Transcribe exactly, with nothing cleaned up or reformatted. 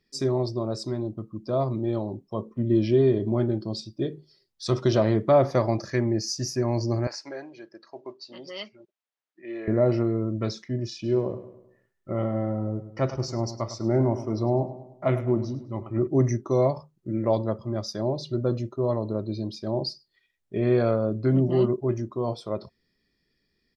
séances dans la semaine un peu plus tard, mais en poids plus léger et moins d'intensité. Sauf que j'arrivais pas à faire rentrer mes six séances dans la semaine, j'étais trop optimiste. Mhm. Et là, je bascule sur euh, quatre séances par semaine en faisant half body, donc le haut du corps lors de la première séance, le bas du corps lors de la deuxième séance, et euh, de nouveau Mhm. le haut du corps sur la troisième.